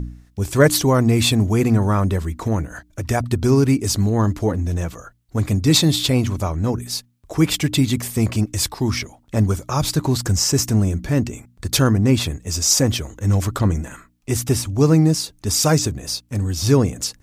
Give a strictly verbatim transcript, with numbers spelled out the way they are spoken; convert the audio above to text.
With threats to our nation waiting around every corner, adaptability is more important than ever. When conditions change without notice, quick strategic thinking is crucial. And with obstacles consistently impending, determination is essential in overcoming them. It's this willingness, decisiveness, and resilience